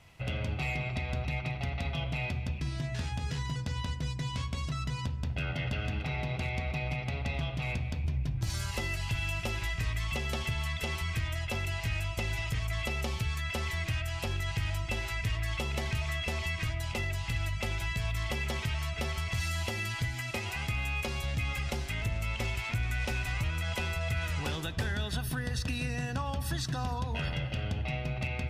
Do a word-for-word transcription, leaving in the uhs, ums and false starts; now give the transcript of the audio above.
Well, the girls are frisky in old Frisco.